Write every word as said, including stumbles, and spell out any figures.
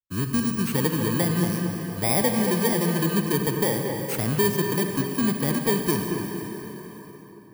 யுபிலிட்டி செலவு எல்லாமே பாரதியிலேயே அடங்கிடுது கேட்டப்ப சந்தோஷத்துல திக்கின கருத்தாயிட்டு